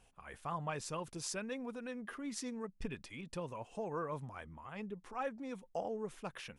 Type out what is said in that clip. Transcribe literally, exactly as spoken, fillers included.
I found myself descending with an increasing rapidity till the horror of my mind deprived me of all reflection.